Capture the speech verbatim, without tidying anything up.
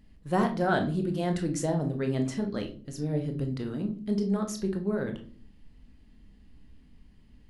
That done, he began to examine the ring intently, as Mary had been doing, and did not speak a word.